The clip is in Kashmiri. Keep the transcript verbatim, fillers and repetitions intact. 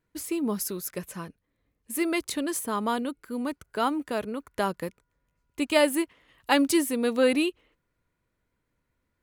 مایوسی محسوس گژھان ز مےٚ چھنہٕ سامانک قیمت کم کرنک طاقت تکیاز امچہِ ذمہٕ وٲری